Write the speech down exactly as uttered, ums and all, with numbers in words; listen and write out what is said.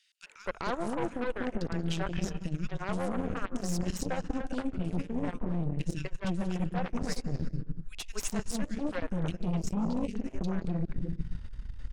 But I will go further into my instructions, and I will affirm the specificity of the member is emphatic, which is that certain bread contains only the water.